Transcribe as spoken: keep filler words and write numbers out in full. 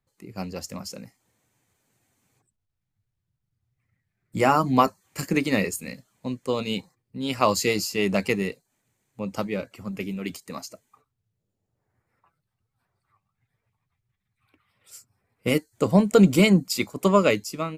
っていう感じはしてましたね。いやー、全くできないですね。本当に、ニーハオシェイシェイだけで、もう旅は基本的に乗り切ってました。えっと、本当に現地、言葉が一番